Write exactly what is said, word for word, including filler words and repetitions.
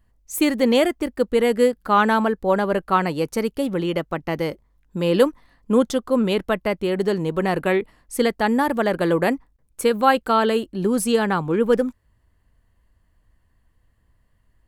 சிறிது நேரத்திற்குப் பிறகு காணாமல் போனவருக்கான எச்சரிக்கை வெளியிடப்பட்டது, மேலும் நூற்றுக்கும் மேற்பட்ட தேடுதல் நிபுணர்கள் சில தன்னார்வலர்களுடன் செவ்வாய் காலை லூசியானா முழுவதும்